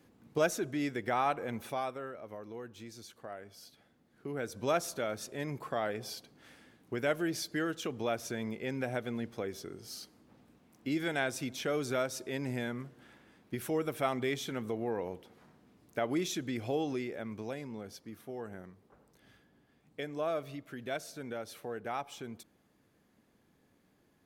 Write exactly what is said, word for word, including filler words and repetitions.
Blessed be the God and Father of our Lord Jesus Christ, who has blessed us in Christ with every spiritual blessing in the heavenly places, even as he chose us in him before the foundation of the world, that we should be holy and blameless before him. In love, he predestined us for adoption